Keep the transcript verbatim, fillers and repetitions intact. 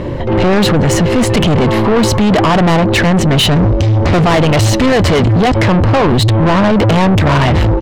Pairs with a sophisticated four-speed automatic transmission, providing a spirited yet composed ride and drive.